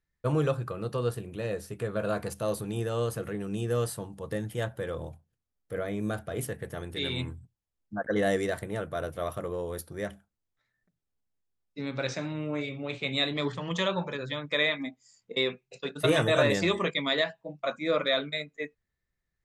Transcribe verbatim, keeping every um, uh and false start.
Es muy lógico, no todo es el inglés. Sí que es verdad que Estados Unidos, el Reino Unido son potencias, pero, pero hay más países que también Sí, tienen una calidad de vida genial para trabajar o estudiar. sí, me parece muy, muy genial y me gustó mucho la conversación, créeme. Eh, estoy Sí, a totalmente mí agradecido también. porque me hayas compartido realmente